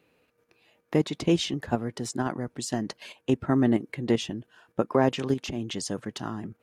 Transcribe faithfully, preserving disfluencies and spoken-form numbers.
Vegetation cover does not represent a permanent condition, but gradually changes over time.